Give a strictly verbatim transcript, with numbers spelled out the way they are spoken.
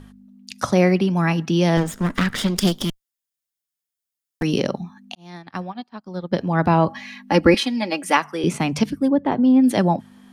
clarity, more ideas, more action taking for you. And I want to talk a little bit more about vibration and exactly scientifically what that means. I won't